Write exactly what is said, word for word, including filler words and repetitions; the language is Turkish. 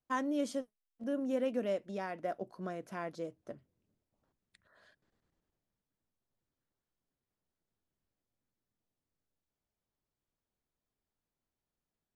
Kendi yaşadığım yere göre bir yerde okumayı tercih ettim.